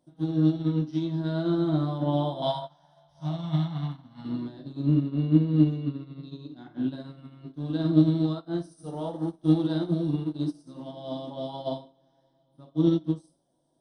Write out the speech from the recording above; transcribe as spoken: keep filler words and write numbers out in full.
جهارا ثم إني أعلنت لهم وأسررت لهم إسرارا فقلت